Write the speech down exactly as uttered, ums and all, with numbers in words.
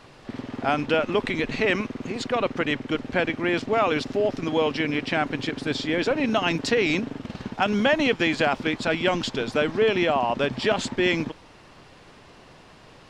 And uh, looking at him, he's got a pretty good pedigree as well. He was fourth in the World Junior Championships this year. He's only nineteen, and many of these athletes are youngsters. They really are. They're just being...